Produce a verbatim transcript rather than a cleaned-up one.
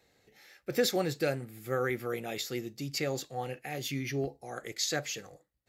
But this one is done very, very nicely. The details on it, as usual, are exceptional.